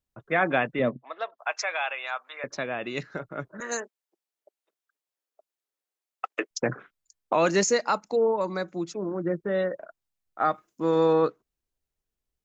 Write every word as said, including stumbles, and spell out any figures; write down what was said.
क्या गाती है आप, मतलब अच्छा गा रही हैं आप भी, अच्छा गा रही है। अच्छा। और जैसे आपको मैं पूछूं, जैसे आप